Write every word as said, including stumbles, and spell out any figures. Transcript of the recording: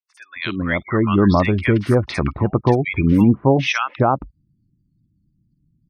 Instantly upgrade your Mother's Day gift from typical to meaningful. Shop.